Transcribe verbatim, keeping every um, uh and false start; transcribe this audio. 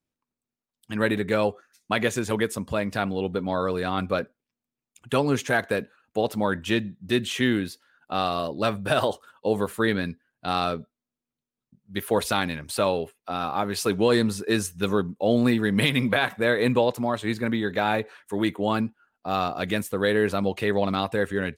and ready to go. My guess is he'll get some playing time a little bit more early on, but don't lose track that Baltimore did, did choose uh, Lev Bell over Freeman uh, before signing him. So uh, obviously Williams is the re- only remaining back there in Baltimore. So he's going to be your guy for week one uh, against the Raiders. I'm okay rolling him out there if you're in a